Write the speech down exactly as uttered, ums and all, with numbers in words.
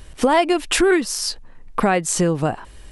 "Flag of truce!" cried Silver.